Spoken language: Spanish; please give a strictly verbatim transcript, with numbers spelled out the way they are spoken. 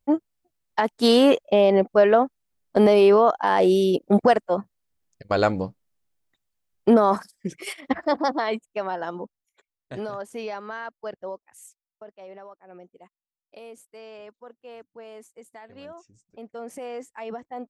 Mm, Aquí en el pueblo donde vivo hay un puerto. Malambo. No, ay, qué malambo. No, se llama Puerto Bocas, porque hay una boca, no mentira. Este, porque pues está el Qué mal río, chiste. entonces hay bastante